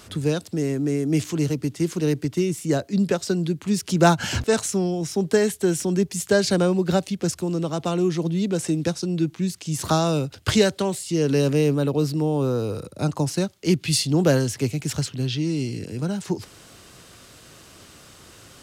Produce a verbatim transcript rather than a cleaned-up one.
ouvertes, mais mais mais faut les répéter, faut les répéter. Et s'il y a une personne de plus qui va faire son son test, son dépistage, sa mammographie, parce qu'on en aura parlé aujourd'hui, bah c'est une personne de plus qui sera euh, pris à temps si elle avait malheureusement euh, un cancer. Et puis sinon, bah c'est quelqu'un qui sera soulagé. Et, et voilà, faut